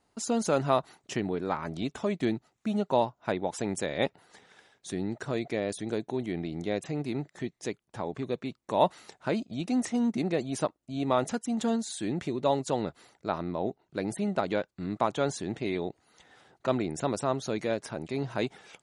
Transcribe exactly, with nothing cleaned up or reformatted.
相上下，傳媒難以推斷邊一個係獲勝者。選區嘅選舉官員連夜清點缺席投票嘅結果，喺已經清點嘅二十二萬七千張選票當中啊，蘭武領先大約五百張選票。今年三十三歲嘅曾經喺